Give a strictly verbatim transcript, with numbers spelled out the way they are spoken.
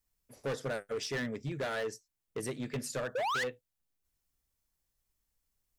of course, what I was sharing with you guys is that you can start to put